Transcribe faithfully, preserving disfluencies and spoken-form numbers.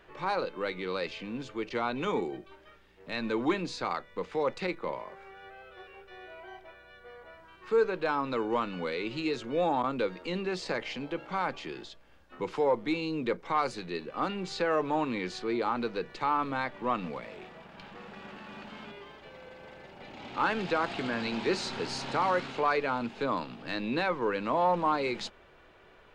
pilot regulations which are new, and the windsock before takeoff. Further down the runway, he is warned of intersection departures before being deposited unceremoniously onto the tarmac runway. I'm documenting this historic flight on film, and never in all my experience